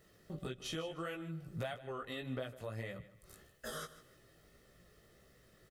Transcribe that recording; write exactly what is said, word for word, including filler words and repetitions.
the children that were in Bethlehem.